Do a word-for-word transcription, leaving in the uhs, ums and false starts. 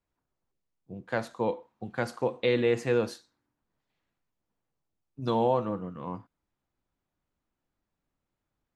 Un casco, un casco L S dos. No, no, no, no.